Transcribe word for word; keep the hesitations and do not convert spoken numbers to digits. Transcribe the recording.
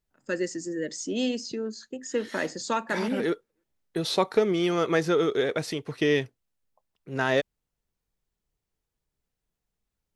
fazer esses exercícios? O que, que você faz? Você só caminha? Cara, eu, eu só caminho, mas eu, eu- assim, porque na